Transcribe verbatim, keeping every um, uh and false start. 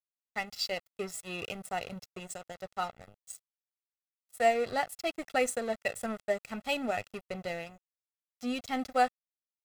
apprenticeship gives you insight into these other departments. So let's take a closer look at some of the campaign work you've been doing. Do you tend to work